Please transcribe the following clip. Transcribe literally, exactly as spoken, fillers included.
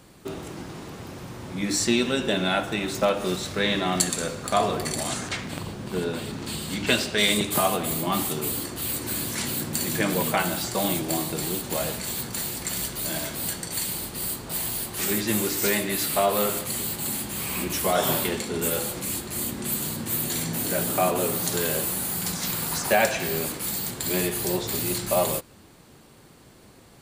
You seal it, and after you start to spraying on it the color you want. The, you can spray any color you want to, depending what kind of stone you want to look like. And the reason we're spraying this color, we try to get to the that color's uh, statue very close to this color.